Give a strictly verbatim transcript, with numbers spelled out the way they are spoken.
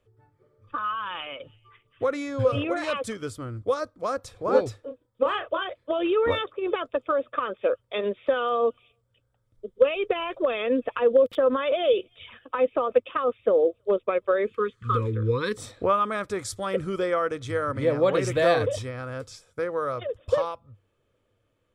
Hi. What are you, uh, you what are you up to this morning? What? What? What? Whoa. What? What? Well, you were what? asking about the first concert. And so, way back when, I will show my age. I saw the Cowsills was my very first concert. The what? Well, I'm going to have to explain who they are to Jeremy. Yeah, now. what Way is to that? Go, Janet. They were a pop